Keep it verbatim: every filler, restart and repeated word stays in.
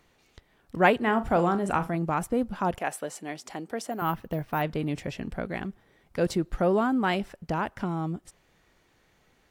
Right now, Prolon is offering Boss Babe podcast listeners ten percent off their five-day nutrition program. Go to prolon life dot com.